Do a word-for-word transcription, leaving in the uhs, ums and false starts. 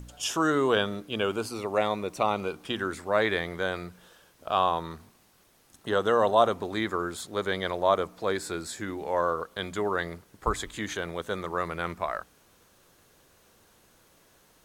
true, and you know this is around the time that Peter's writing, then um, you know there are a lot of believers living in a lot of places who are enduring persecution within the Roman Empire.